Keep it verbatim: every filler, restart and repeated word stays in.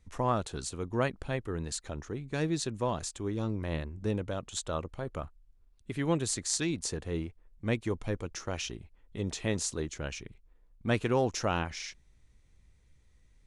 proprietors of a great paper in this country, gave his advice to a young man then about to start a paper. "If you want to succeed," said he, "make your paper trashy, intensely trashy. Make it all trash."